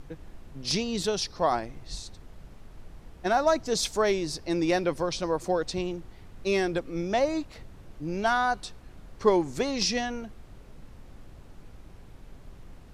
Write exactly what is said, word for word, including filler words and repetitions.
Jesus Christ. And I like this phrase in the end of verse number fourteen, and make not provision